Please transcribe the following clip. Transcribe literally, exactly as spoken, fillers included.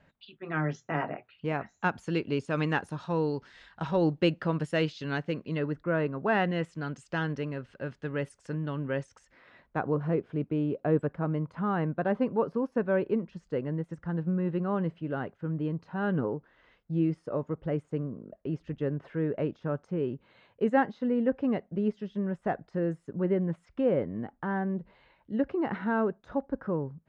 keeping our aesthetic. Yeah, yes. Absolutely. So I mean, that's a whole a whole big conversation. I think, you know, with growing awareness and understanding of of the risks and non-risks, that will hopefully be overcome in time. But I think what's also very interesting, and this is kind of moving on, if you like, from the internal use of replacing estrogen through H R T, is actually looking at the estrogen receptors within the skin and looking at how topical